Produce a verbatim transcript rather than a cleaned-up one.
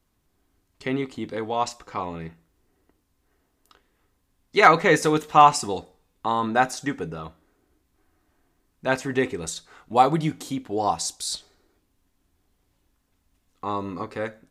Can you keep a wasp colony? Yeah, okay, so it's possible. Um, that's stupid, though. That's ridiculous. Why would you keep wasps? Um, okay.